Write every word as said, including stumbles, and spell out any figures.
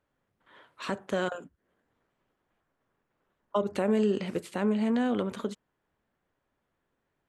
حتى اه بتتعمل بتتعمل هنا ولما تاخد